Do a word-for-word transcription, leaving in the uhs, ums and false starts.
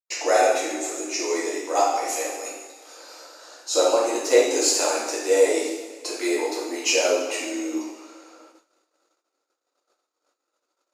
gratitude for the joy that he brought my family. So I want you to take this time today to be able to reach out to